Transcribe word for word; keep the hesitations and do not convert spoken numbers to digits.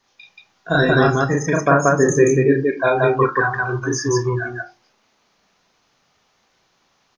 Además, es capaz de seguir el cable por cable de su unidad.